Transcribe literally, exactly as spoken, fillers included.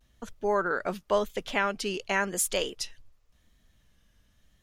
border of both the county and the state.